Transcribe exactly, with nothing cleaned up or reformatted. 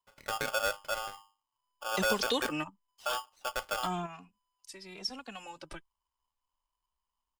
Es por turno. Ah, sí, sí, eso es lo que no me gusta. Porque